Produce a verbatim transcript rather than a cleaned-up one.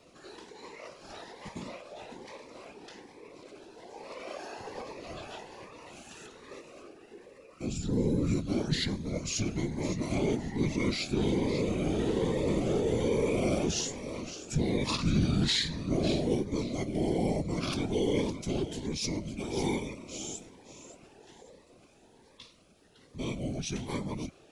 اسرار ناشناس من هم گذشته است، تا خویش را به مقام خلافت رسانده است. نماز من